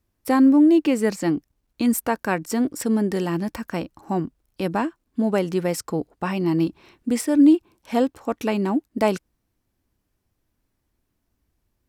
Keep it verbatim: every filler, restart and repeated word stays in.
जानबुंनि गेजेरजों इंस्टाकार्टजों सोमोन्दो लानो थाखाय हम एबा मबाइल डिभाइसखौ बाहायनानै बिसोरनि हेल्प हटलाइनाव डायेल